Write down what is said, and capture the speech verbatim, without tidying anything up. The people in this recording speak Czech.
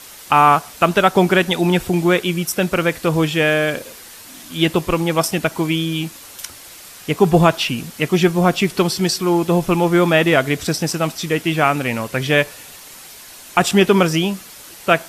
A tam teda konkrétně u mě funguje i víc ten prvek toho, že je to pro mě vlastně takový jako bohatší. Jakože bohatší v tom smyslu toho filmového média, kdy přesně se tam střídají ty žánry, no. Takže ač mě to mrzí, tak